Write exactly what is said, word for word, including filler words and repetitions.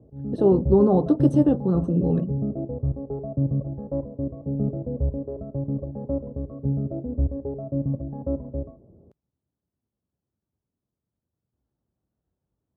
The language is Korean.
그래서 너는 어떻게 책을 보나 궁금해.